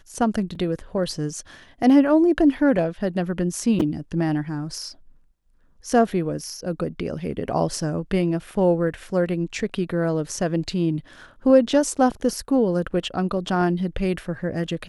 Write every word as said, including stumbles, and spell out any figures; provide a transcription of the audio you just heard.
something to do with horses, and had only been heard of, had never been seen at the manor house. Sophie was a good deal hated also, being a forward, flirting, tricky girl of seventeen, who had just left the school at which Uncle John had paid for her education.